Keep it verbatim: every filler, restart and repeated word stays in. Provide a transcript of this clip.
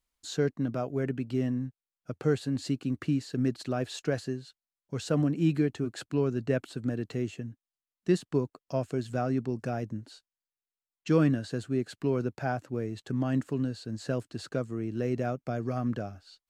certain about where to begin, a person seeking peace amidst life's stresses, or someone eager to explore the depths of meditation, this book offers valuable guidance. Join us as we explore the pathways to mindfulness and self-discovery laid out by Ram Dass.